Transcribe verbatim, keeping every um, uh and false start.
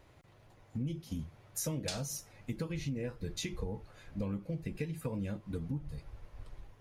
Niki Tsongas est originaire de Chico dans le comté californien de Butte.